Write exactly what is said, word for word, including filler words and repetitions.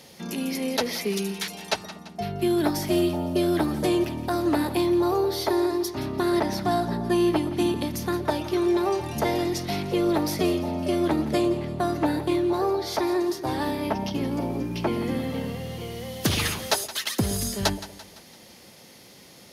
Easy to see. You don't see, you don't think of my emotions. Might as well leave you be, it's not like you notice. You don't see, you don't think of my emotions like you care.